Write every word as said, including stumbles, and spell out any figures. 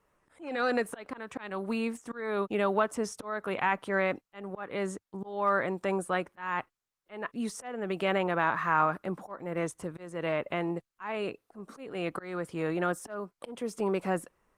You know, and it's like kind of trying to weave through, you know, what's historically accurate and what is lore and things like that. And you said in the beginning about how important it is to visit it. And I completely agree with you. You know, it's so interesting because